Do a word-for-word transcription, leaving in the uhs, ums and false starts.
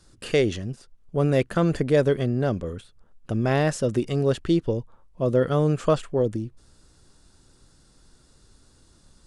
occasions, when they come together in numbers, the mass of the English people are their own trustworthy